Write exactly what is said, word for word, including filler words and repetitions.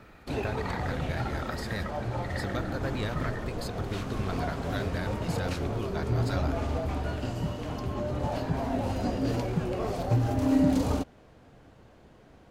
kita letakkan di atas head, sebab kata dia praktik seperti itu melanggar aturan dan bisa menimbulkan masalah.